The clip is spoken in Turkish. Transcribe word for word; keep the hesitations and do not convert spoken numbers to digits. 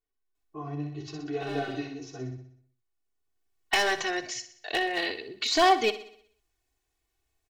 Aynen geçen bir Iıı yerlerdeydi sanki. Evet, evet. Eee, güzeldi.